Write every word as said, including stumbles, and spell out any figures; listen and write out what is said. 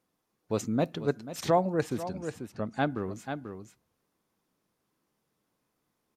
was met with strong resistance from Ambrose.